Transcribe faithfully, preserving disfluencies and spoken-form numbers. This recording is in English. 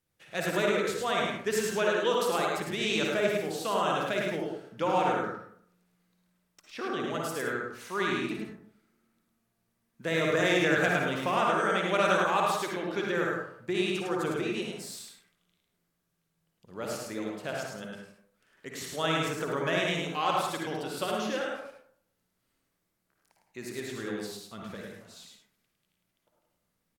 as a way to explain, this is what it looks like to be a faithful son, a faithful daughter. Surely once they're freed, they obey their heavenly Father. I mean, what other obstacle could there be towards obedience? The rest of the Old Testament explains that the remaining obstacle to sonship is Israel's unfaithfulness.